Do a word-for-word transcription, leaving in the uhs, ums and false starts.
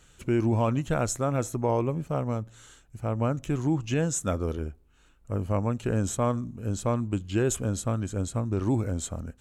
به روحانی که اصلا هست با حالا میفرمایند میفرمایند که روح جنس نداره و میفرمایند که انسان انسان به جسم انسان نیست، انسان به روح انسانه.